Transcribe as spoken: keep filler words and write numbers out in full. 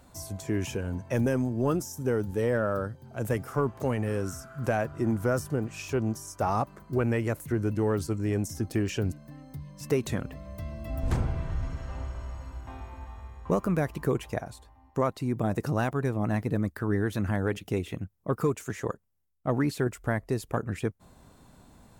institution. And then once they're there, I think her point is that investment shouldn't stop when they get through the doors of the institution. Stay tuned. Welcome back to CoachCast, brought to you by the Collaborative on Academic Careers in Higher Education, or COACH for short, a research practice partnership.